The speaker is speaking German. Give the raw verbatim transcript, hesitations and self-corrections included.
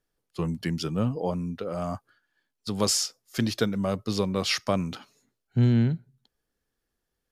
So in dem Sinne. Und äh, sowas finde ich dann immer besonders spannend. Mhm.